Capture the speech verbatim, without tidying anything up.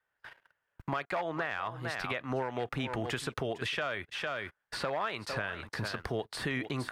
My goal now is to get more and more people to support the show. So I, in turn, can support two